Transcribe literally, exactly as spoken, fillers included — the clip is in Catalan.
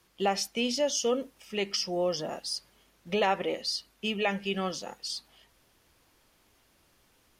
Les tiges són flexuoses, glabres i blanquinoses.